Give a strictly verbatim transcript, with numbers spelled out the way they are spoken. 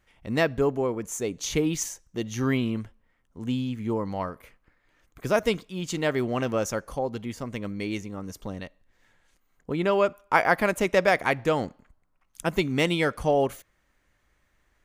And that billboard would say, chase the dream, leave your mark. Because I think each and every one of us are called to do something amazing on this planet. Well, you know what? I, I kind of take that back. I don't. I think many are called